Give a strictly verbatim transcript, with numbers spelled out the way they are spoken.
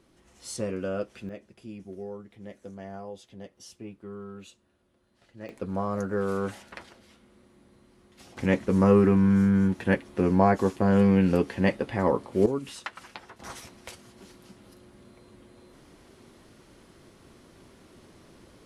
set it up, connect the keyboard, connect the mouse, connect the speakers, connect the monitor, connect the modem, connect the microphone, they'll connect the power cords.